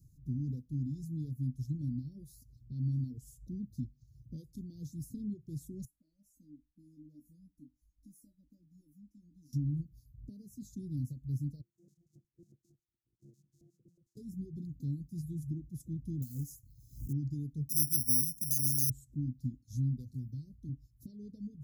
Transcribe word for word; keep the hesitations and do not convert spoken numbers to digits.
Cultura, Turismo e Eventos de Manaus, a Manaus Cult, é que mais de cem mil pessoas passam pelo evento que segue até o dia vinte e um de junho para assistirem às apresentações de seis mil brincantes dos grupos culturais. O diretor-presidente da Manaus Cult, Ginder Lobato, falou da mudança